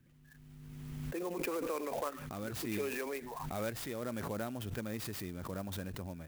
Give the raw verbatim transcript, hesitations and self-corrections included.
Tengo mucho retorno, Juan. A ver si yo mismo. A ver si ahora mejoramos. Usted me dice si mejoramos en estos momentos.